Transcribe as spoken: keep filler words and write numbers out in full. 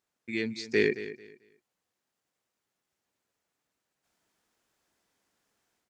Games थे।